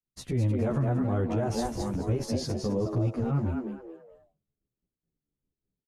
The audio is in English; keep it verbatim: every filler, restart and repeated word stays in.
Austrian government largesse formed the basis of the local economy.